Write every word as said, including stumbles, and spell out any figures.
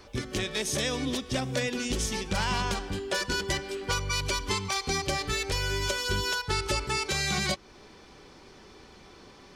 Y te deseo mucha felicidad.